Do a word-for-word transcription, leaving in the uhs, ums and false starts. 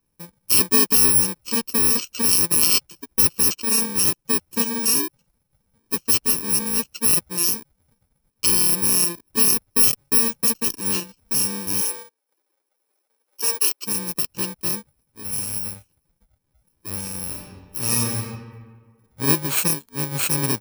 Maybe some, maybe some of the